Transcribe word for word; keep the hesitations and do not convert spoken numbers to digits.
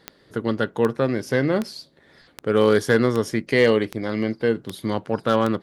Te cuenta, cortan escenas, pero escenas así que originalmente pues no aportaban